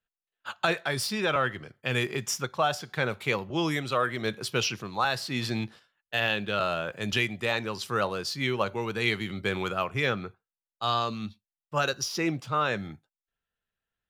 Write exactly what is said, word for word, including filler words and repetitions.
I, I see that argument, and it, it's the classic kind of Caleb Williams argument, especially from last season, and uh, and Jaden Daniels for L S U. Like, where would they have even been without him? Um, but at the same time,